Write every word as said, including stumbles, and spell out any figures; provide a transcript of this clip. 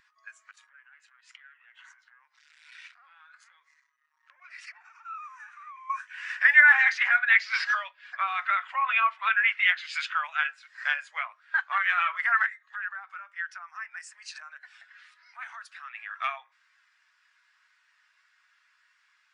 It's, it's very nice, very scary, The Exorcist Girl. Uh, so, and you actually have an Exorcist Girl uh, crawling out from underneath the Exorcist Girl as as well. All right, uh, we got ready, ready to wrap it up here, Tom. Hi, nice to meet you down there. My heart's pounding here. Oh.